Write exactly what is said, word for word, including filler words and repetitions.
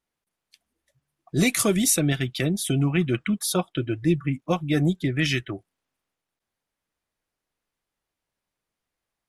L'écrevisse américaine se nourrit de toutes sortes de débris organiques et végétaux.